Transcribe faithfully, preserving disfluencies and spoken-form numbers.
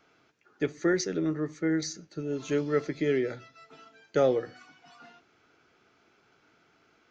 The first element refers to the geographic area, "tower".